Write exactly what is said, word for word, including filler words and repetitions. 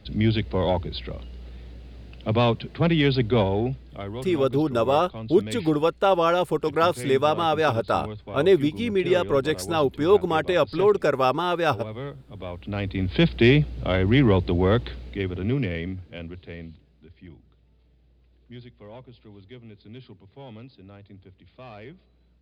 Music for orchestra. About twenty years ago, I wrote થી વધુ નવા ઉચ્ચ ગુણવત્તાવાળા ફોટોગ્રાફ્સ લેવામાં આવ્યા હતા અને વિકીમીડિયા પ્રોજેક્ટ્સના ઉપયોગ માટે અપલોડ કરવામાં આવ્યા હતા. About nineteen fifty, I rewrote the work, gave it a new name and retained the fugue. Music for orchestra was given its initial performance in nineteen fifty-five.